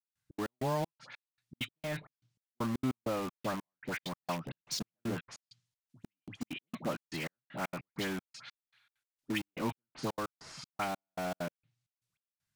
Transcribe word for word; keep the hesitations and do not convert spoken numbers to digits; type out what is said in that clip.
real world, you can't remove those from artificial intelligence. It's the inputs here, uh, because the open source uh,